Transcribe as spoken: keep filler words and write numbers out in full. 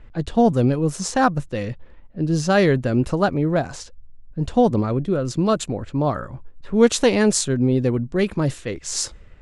I told them it was the Sabbath day, and desired them to let me rest, and told them I would do as much more tomorrow. To which they answered me they would break my face.